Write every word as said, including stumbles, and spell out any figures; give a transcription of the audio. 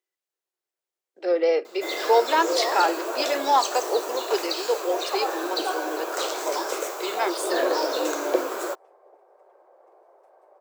böyle bir problem çıkardı. Biri muhakkak o grup ödevinde ortayı bulmak zorunda kalır falan. Bilmiyorum size ne oldu.